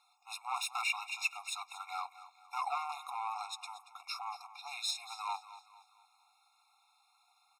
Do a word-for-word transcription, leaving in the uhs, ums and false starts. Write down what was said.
There's more special interest groups up there now. Their only goal is to control the place, even though